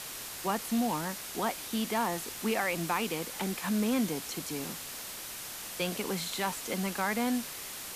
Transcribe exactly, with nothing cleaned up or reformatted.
What's more, what he does, we are invited and commanded to do. Think it was just in the garden?